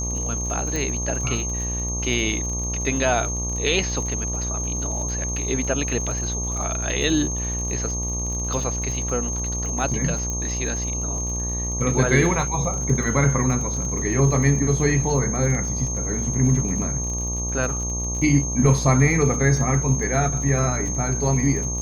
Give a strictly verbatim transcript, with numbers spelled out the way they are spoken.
un buen padre, evitar que, que, que tenga eso que me pasó a mí, ¿no? O sea, que evitarle que le pase eso a, a él, esas cosas que sí fueron un poquito traumáticas, ¿sí? Decir así, ¿no? Pero igual, te, te digo una cosa, que te prepares para una cosa, porque yo también, yo soy hijo de madre narcisista, yo sufrí mucho con mi madre. Claro. Y lo sané, lo traté de sanar con terapia y tal, toda mi vida.